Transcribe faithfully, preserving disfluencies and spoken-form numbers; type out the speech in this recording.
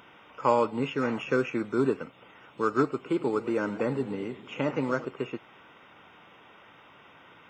called Nichiren Shoshu Buddhism, where a group of people would be on bended knees, chanting repetitious